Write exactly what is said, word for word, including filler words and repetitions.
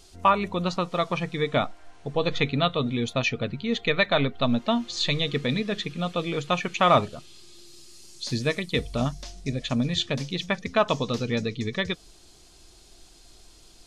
πάλι κοντά στα τετρακόσια κυβικά. Οπότε ξεκινά το αντιλιοστάσιο κατοικίες και δέκα λεπτά μετά, στις εννιά και πενήντα, ξεκινά το αντιλιοστάσιο ψαράδικα. Στις δέκα και επτά η δεξαμενή στις κατοικίες πέφτει κάτω από τα τριάντα κυβικά και